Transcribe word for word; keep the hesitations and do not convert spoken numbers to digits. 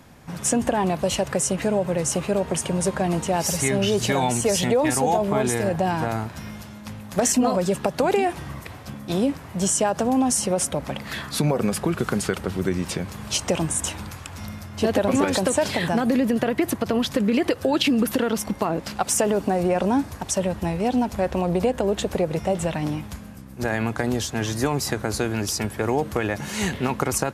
Центральная площадка Симферополя, Симферопольский музыкальный театр. Всех вечером. Всех ждем с удовольствием. Да. Да. восьмого ну, Евпатория и десятого у нас Севастополь. Суммарно сколько концертов вы дадите? четырнадцать. четырнадцать понимаю, концертов, да. Надо людям торопиться, потому что билеты очень быстро раскупают. Абсолютно верно, абсолютно верно, поэтому билеты лучше приобретать заранее. Да, и мы, конечно, ждем всех, особенно Симферополя, но красота